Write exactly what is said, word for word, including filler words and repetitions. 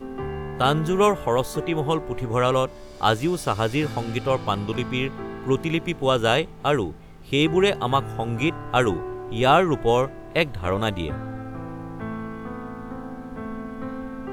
তাঞ্জোৰৰ সৰস্বতী মহল পুথিভঁৰালত আজিও চাহাজীৰ সংগীতৰ পাণ্ডুলিপিৰ প্ৰতিলিপি পোৱা যায় আৰু সেইবোৰে আমাক সংগীত আৰু ইয়াৰ ৰূপৰ এক ধাৰণা দিয়ে।